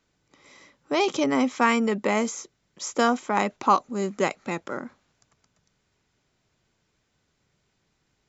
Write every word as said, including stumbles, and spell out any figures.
where can I find the best Stir Fry Pork with Black Pepper